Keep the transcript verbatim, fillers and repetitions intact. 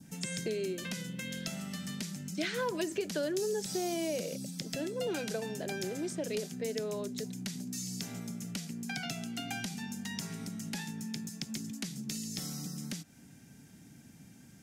Sí. Ya, pues que todo el mundo se... Todo el mundo me pregunta lo mismo y se ríe, pero yo...